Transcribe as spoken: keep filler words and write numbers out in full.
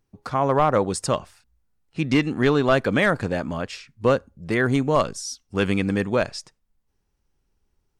Colorado was tough. He didn't really like America that much, but there he was, living in the Midwest.